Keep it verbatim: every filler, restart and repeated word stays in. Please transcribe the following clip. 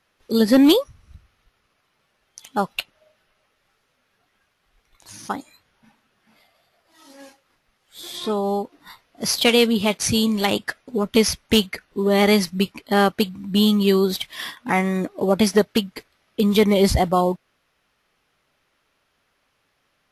Listen me? Okay. Fine. So yesterday we had seen like what is pig, where is big, uh, pig being used, and what is the pig engine is about.